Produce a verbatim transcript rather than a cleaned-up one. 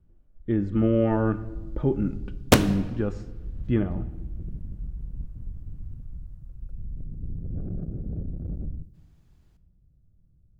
is more potent than just, you know,